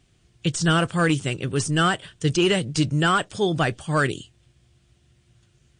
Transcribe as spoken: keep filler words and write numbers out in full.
It's not a party thing. It was not, the data did not pull by party.